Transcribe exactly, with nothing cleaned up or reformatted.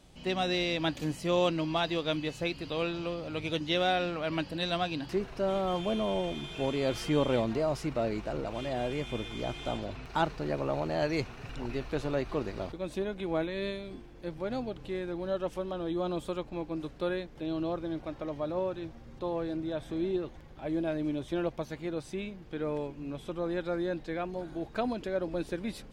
Tema de mantención, neumático, cambio de aceite, todo lo, lo que conlleva al, al mantener la máquina. Sí, está bueno, podría haber sido redondeado así para evitar la moneda de diez, porque ya estamos hartos ya con la moneda de diez, un diez pesos la discordia, claro. Yo considero que igual es, es bueno porque de alguna u otra forma nos ayuda a nosotros como conductores a tener un orden en cuanto a los valores, todo hoy en día ha subido. Hay una disminución en los pasajeros, sí, pero nosotros día tras día entregamos, buscamos entregar un buen servicio.